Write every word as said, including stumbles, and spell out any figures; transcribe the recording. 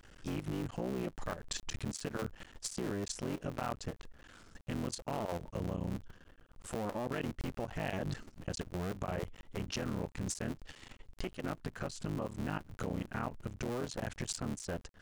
evening wholly apart to consider seriously about it, and was all alone, for already people had, as it were by a general consent, taken up the custom of not going out of doors after sunset,